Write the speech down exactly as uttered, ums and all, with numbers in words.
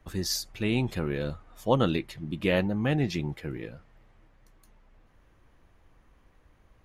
Of his playing career, Fornalik began a managing career.